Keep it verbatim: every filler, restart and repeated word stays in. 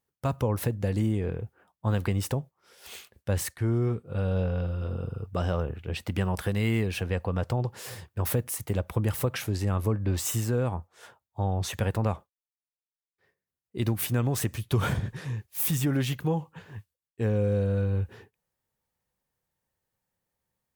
pas pour le fait d'aller euh, en Afghanistan, parce que euh, bah, j'étais bien entraîné, je savais à quoi m'attendre, mais en fait c'était la première fois que je faisais un vol de six heures en super étendard. Et donc finalement c'est plutôt physiologiquement euh,